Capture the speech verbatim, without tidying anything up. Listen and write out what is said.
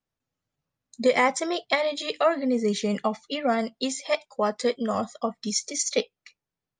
The Atomic Energy Organization of Iran is headquartered north of this district.